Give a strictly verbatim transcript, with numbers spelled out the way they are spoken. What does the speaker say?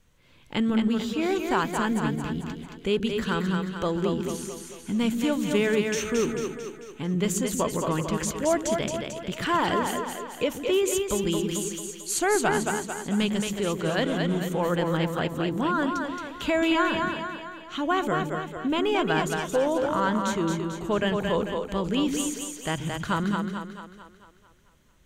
And when and we when hear, hear thoughts, thoughts on repeat, they become, become beliefs, and they feel very true. And this, and this is what is we're what going to explore today, today. Because if these beliefs serve us and make us feel good and move forward in life like we want, carry on. However, many of us hold on to quote-unquote beliefs that have come